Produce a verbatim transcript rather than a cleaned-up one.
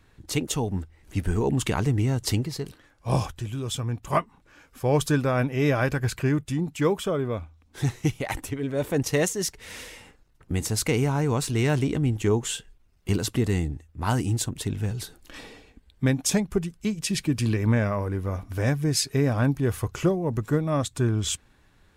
Tænk, Torben, vi behøver måske aldrig mere at tænke selv. Åh, oh, det lyder som en drøm. Forestil dig en A I, der kan skrive dine jokes, Oliver. Ja, det vil være fantastisk. Men så skal A I jo også lære at lære mine jokes. Ellers bliver det en meget ensom tilværelse. Men tænk på de etiske dilemmaer, Oliver. Hvad hvis A I'en bliver for klog og begynder at stille